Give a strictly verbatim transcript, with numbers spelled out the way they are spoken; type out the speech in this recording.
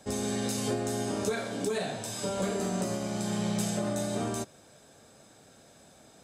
Where? Where? Where?